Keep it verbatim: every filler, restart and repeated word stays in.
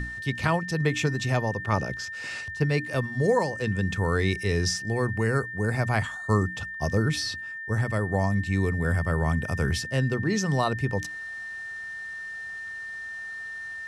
You count and make sure that you have all the products. To make a moral inventory is, Lord, where where have I hurt others? Where have I wronged you, and where have I wronged others? And the reason a lot of people